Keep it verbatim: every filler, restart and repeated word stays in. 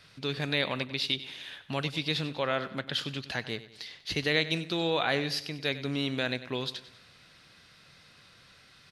তো এখানে অনেক বেশি মডিফিকেশন করার একটা সুযোগ থাকে, সেই জায়গায় কিন্তু আইওএস কিন্তু একদমই মানে ক্লোজড।